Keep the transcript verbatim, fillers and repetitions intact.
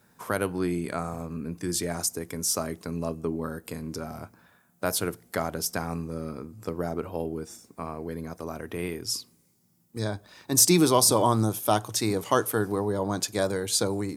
incredibly um, enthusiastic and psyched and loved the work, and uh, that sort of got us down the the rabbit hole with uh, Waiting Out the Latter Days. Yeah, and Steve was also on the faculty of Hartford where we all went together, so we